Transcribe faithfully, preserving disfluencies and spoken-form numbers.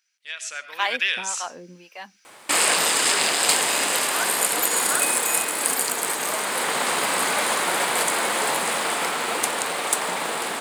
Yes, I believe it is. Greifbarer irgendwie, gell?